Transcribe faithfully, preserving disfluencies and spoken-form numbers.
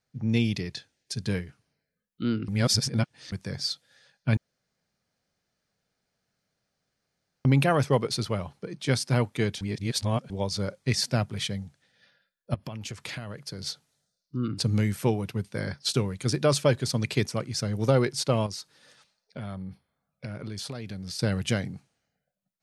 needed to do. Mm. We also sit with this. And I mean, Gareth Roberts as well, but just how good he was at establishing a bunch of characters mm. to move forward with their story. Because it does focus on the kids, like you say, although it stars um, uh, Liz Sladen as Sarah Jane.